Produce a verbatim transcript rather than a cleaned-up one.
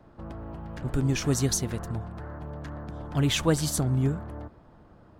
on peut mieux choisir ses vêtements. En les choisissant mieux,